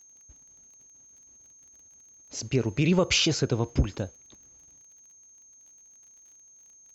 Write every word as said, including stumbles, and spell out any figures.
сбер убери вообще с этого пульта